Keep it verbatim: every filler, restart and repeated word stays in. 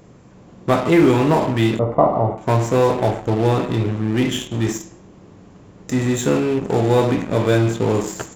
but it will not be a part of Council of the World in which this decision over big events was